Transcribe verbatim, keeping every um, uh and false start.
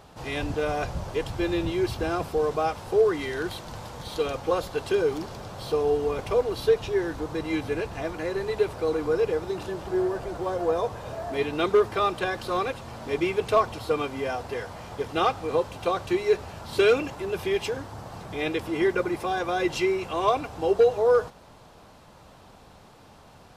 and uh, it's been in use now for about four years, so, plus the two. So a total of six years we've been using it. Haven't had any difficulty with it. Everything seems to be working quite well. Made a number of contacts on it. Maybe even talked to some of you out there. If not, we hope to talk to you soon in the future. And if you hear W five I G on mobile or